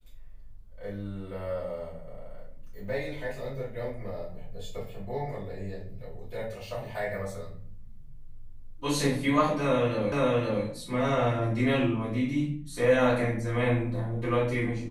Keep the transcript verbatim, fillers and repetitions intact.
ال باقي الحاجات الاندر جراوند ما بحبهاش. انت بتحبهم ولا ايه يعني؟ لو قلت لك ترشح لي حاجه مثلا. بص، هي في واحدة اسمها دينا الوديدي، بس هي كانت زمان يعني، دلوقتي مش